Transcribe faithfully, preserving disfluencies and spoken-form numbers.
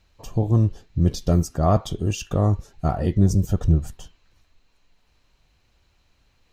Autoren mit Dansgaard-Oeschger Ereignissen verknüpft.